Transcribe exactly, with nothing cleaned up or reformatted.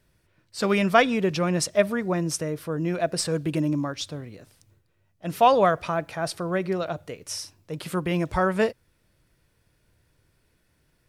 So we invite you to join us every Wednesday for a new episode beginning on March thirtieth. And follow our podcast for regular updates. Thank you for being a part of it.